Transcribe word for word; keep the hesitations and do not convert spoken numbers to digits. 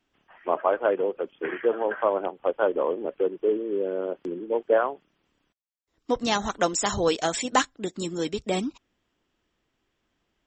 mà phải thay đổi thật sự chứ không không phải thay đổi mà trên cái uh, những báo cáo. Một nhà hoạt động xã hội ở phía Bắc được nhiều người biết đến.